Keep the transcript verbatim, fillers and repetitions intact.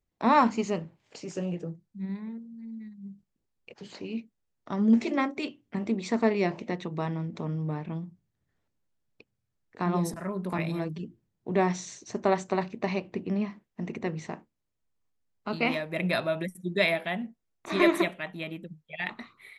Ah, season, season gitu. Hmm. Itu sih. Ah, mungkin nanti nanti bisa kali ya kita coba nonton bareng. Iya Kalau seru tuh kamu kayaknya. lagi udah s- setelah setelah kita hektik ini ya, nanti kita bisa. Iya, Oke. biar nggak bablas juga ya kan. Siap-siap Kak Tia ditunggu ya.